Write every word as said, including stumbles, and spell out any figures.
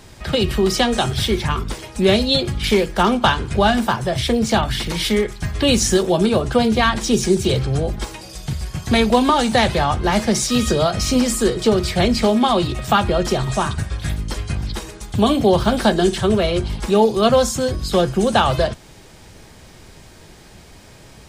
退出香港市场，原因是港版国安法的生效实施。对此，我们有专家进行解读。美国贸易代表莱特希泽星期四就全球贸易发表讲话。蒙古很可能成为由俄罗斯所主导的